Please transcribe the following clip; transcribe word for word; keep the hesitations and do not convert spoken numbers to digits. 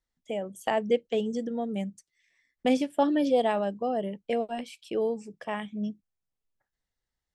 telo, sabe? Depende do momento. Mas de forma geral agora, eu acho que ovo, carne,